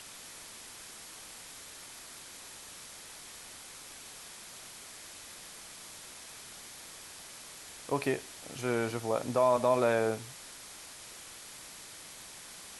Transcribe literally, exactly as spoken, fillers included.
Ok, je, je vois. Dans, dans le,